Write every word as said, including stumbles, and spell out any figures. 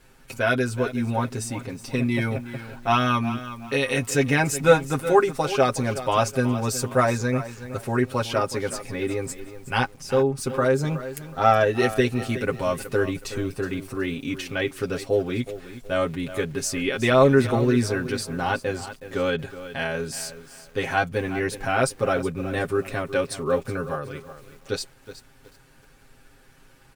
That is what you want to see continue. Um, it's against the, the forty-plus shots against Boston was surprising. The forty-plus shots against the Canadiens, not so surprising. Uh, if they can keep it above thirty-two, thirty-three each night for this whole week, that would be good to see. The Islanders goalies are just not as good as they have been in years past, but I would never count out Sorokin or Varley. Just...